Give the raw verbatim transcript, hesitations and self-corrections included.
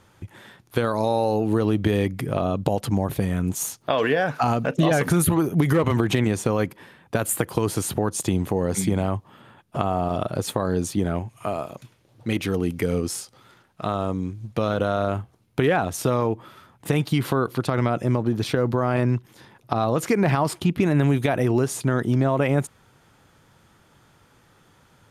They're all really big uh, Baltimore fans. Oh yeah, uh, that's yeah, because awesome. We grew up in Virginia, so like that's the closest sports team for us, you know, uh, as far as you know, uh, Major League goes. Um, but uh, but yeah, so thank you for for talking about M L B The Show, Brian. Uh, let's get into housekeeping, and then we've got a listener email to answer.